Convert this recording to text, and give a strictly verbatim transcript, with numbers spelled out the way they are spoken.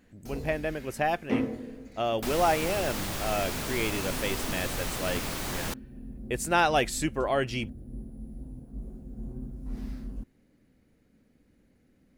when Pandemic was happening, uh, will.i.am uh, created a face mask that's like, yeah. it's not like super R G B.